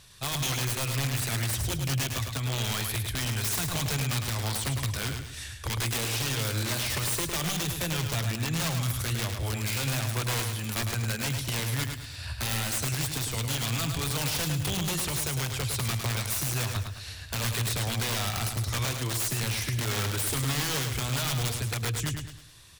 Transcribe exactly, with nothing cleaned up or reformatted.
Ah bon, les agents du service route du département ont effectué une cinquantaine d'interventions quant à eux pour dégager euh, la chaussée. Parmi les faits notables, une énorme frayeur pour une jeune hervaudaise d'une vingtaine d'années qui a vu à sa juste sourdine un imposant chêne tomber sur sa voiture ce matin vers six heures alors qu'elle se rendait à, à son travail au C H U de, de Saumur, et puis un arbre s'est abattu